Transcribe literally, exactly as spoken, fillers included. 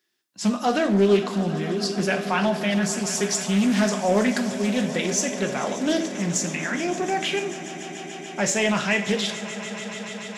Some other really cool news is that Final Fantasy sixteen has already completed basic development and scenario production. I say in a high-pitched